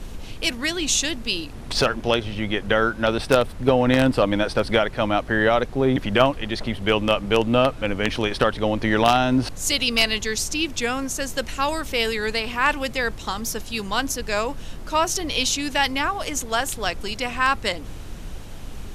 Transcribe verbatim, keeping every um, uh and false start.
It really should be. Certain places you get dirt and other stuff going in, so I mean that stuff's got to come out periodically. If you don't, it just keeps building up and building up, and eventually it starts going through your lines. City Manager Steve Jones says the power failure they had with their pumps a few months ago caused an issue that now is less likely to happen.